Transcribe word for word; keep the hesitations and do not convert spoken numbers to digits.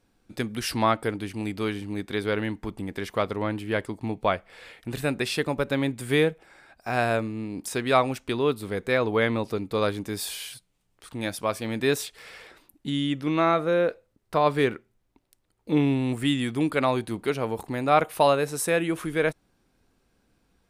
no tempo do Schumacher, em dois mil e dois, dois mil e três, eu era mesmo puto, tinha três, quatro anos, via aquilo com o meu pai. Entretanto, deixei completamente de ver, um, sabia alguns pilotos, o Vettel, o Hamilton, toda a gente esses, conhece basicamente esses, e do nada estava a ver um vídeo de um canal do YouTube que eu já vou recomendar, que fala dessa série, e eu fui ver essa